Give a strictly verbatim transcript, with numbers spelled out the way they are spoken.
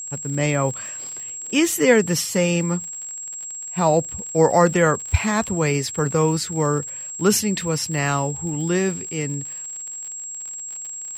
at the Mayo. Is there the same help, or are there pathways for those who are listening to us now who live in